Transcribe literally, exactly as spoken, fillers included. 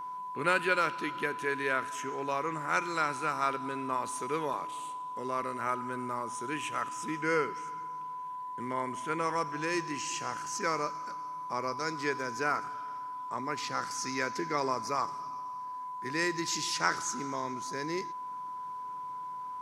Buna görə diqqət eləyək ki, onların hər ləhzə həlmin nasırı var. Onların həlmin nasırı şəxsidir. İmam Hüseyin ağa biləydi, şəxsi ara, aradan gedəcək, amma şəxsiyyəti qalacaq. Biləydi ki, şəxs İmam Hüseyini